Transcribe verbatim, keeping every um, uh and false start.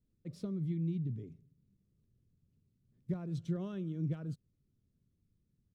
like some of you need to be. God is drawing you, and God is